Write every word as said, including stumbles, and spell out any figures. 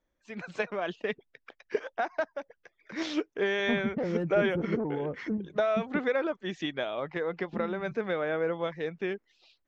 Si no se vale. Eh, no, Meterse yo- en robot. no, prefiero la piscina, aunque, aunque probablemente me vaya a ver más gente.